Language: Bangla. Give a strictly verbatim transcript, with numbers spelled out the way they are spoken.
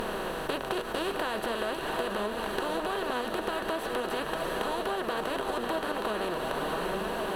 একটি এ কার্যালয় এবং থৌবল মাল্টিপারপাস প্রজেক্ট থৌবল বাঁধের উদ্বোধন করেন।